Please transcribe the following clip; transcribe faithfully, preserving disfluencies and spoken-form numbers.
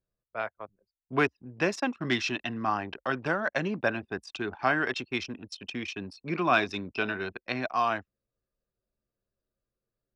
back on this. With this information in mind, are there any benefits to higher education institutions utilizing generative A I?